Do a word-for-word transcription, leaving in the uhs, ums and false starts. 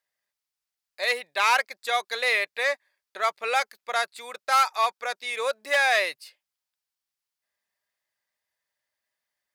एहि dark chocolate ट्रफलक प्रचुरता अप्रतिरोध्य अछि।